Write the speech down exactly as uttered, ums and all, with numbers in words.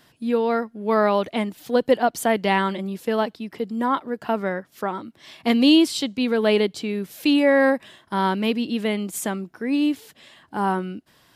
your world and flip it upside down and you feel like you could not recover from. And these should be related to fear, uh, maybe even some grief, um,